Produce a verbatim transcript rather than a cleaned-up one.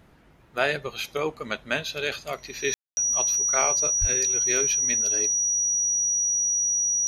Wij hebben gesproken met mensenrechtenactivisten, advocaten en religieuze minderheden.